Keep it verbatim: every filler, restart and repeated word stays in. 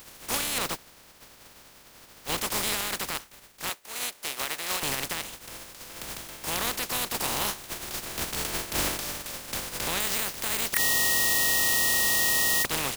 こいい男、男気があるとかかっこいいって言われるようになりたい。空手家とか親父がスタイリストにも